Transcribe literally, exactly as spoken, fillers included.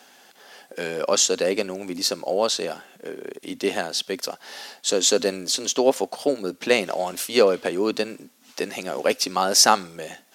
Øh, også så der ikke er nogen, vi ligesom overser øh, i det her spektre. Så, så den sådan store forkromede plan over en fireårig periode, den, den hænger jo rigtig meget sammen med,